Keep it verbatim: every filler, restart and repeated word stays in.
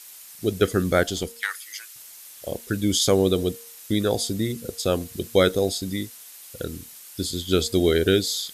with different batches of CareFusion. Uh, produce some of them with green L C D and some with white L C D, and this is just the way it is.